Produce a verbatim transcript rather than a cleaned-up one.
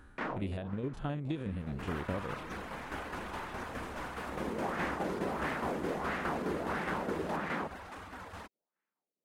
but he had no time given him to recover.